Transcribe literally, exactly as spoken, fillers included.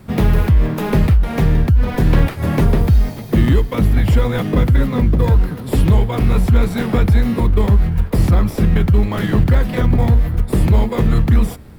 Ее повстречал я по венам ток, снова на связи в один гудок. Сам себе думаю, как я мог, снова влюбился.